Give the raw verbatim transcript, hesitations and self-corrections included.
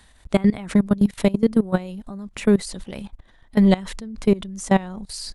Then everybody faded away unobtrusively and left them to themselves.